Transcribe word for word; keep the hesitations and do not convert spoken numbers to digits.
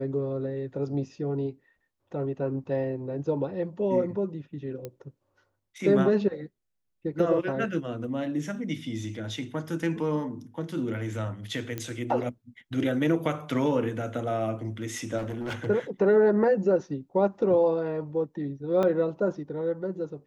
vengono le trasmissioni tramite antenna, insomma è un po', è un Sì, po' difficilotto. sì, Te ma invece che, che no, cosa una fai? domanda, ma l'esame di fisica, cioè, quanto tempo, quanto dura l'esame? Cioè, penso che dura, Allora, duri almeno quattro ore, data la complessità del... tre, tre ore e mezza sì, quattro è un po' ottimista, però in realtà sì, tre ore e mezza sono